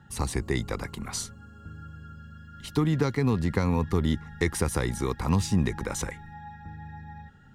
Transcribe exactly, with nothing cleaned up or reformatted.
させていただきます。一人だけの時間を取りエクササイズを楽しんでください。